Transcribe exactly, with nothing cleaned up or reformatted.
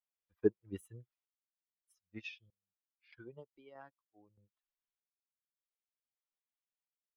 befinden. Wir sind zwischen Schöneberg und